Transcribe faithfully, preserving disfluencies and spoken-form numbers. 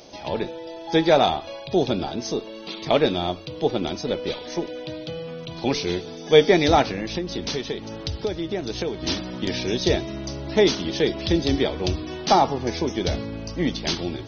调整，增加了部分难次，调整了部分难次的表述。同时，为便利纳税人申请退税，各地电子税务局已实现配抵税申请表中大部分数据的预填功能。